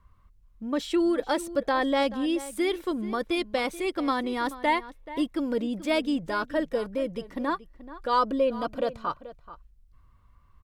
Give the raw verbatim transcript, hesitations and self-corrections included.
मश्हूर हस्पतालै गी सिर्फ मते पैसे कमाने आस्तै इक मरीजै गी दाखल करदे दिक्खना काबले नफरत हा।